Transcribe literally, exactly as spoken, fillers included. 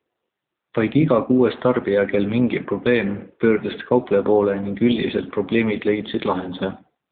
Vaid iga kuues tarbija, kel mingi probleem, pöördus kaupleja poole ning üldiselt probleemid leidsid lahenduse.